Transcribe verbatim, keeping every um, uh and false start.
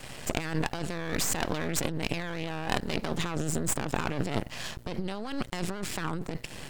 and other settlers in the area. They built houses and stuff out of it. But no one ever found the